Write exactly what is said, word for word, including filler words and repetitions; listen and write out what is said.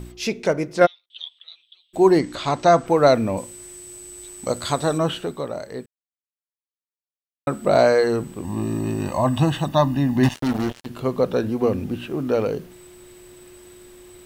শিক্ষাবিদরা করে খাতা পোড়ানো বা খাতা নষ্ট করা প্রায় অর্ধ শতাব্দীর বেশি শিক্ষকতা জীবন বিশ্ববিদ্যালয়ে